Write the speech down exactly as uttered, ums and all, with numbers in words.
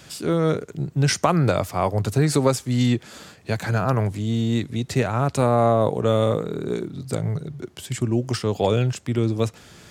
äh, eine spannende Erfahrung. Tatsächlich sowas wie, ja, keine Ahnung, wie, wie Theater oder äh, sozusagen psychologische Rollenspiele oder sowas.